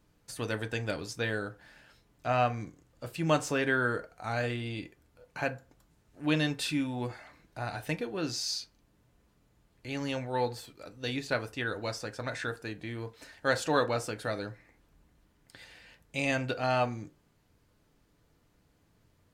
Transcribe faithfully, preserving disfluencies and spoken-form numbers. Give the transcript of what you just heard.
with everything that was there. Um, a few months later, I had went into, uh, I think it was Alien World. They used to have a theater at Westlakes. I'm not sure if they do, or a store at Westlakes rather. And um,